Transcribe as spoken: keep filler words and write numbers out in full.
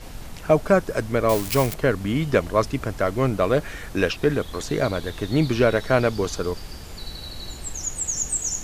هاوکات ئەدمیرال جۆن کەربی دەمڕاستی پەنتاگۆن دەڵێ لەشکر لە پرۆسەی ئامادەکردنی بژارەکانە بۆ سەرۆک